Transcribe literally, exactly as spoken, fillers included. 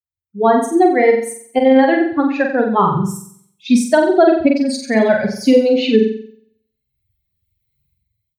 once in the ribs, and another to puncture her lungs. She stumbled out of Picton's trailer, assuming she was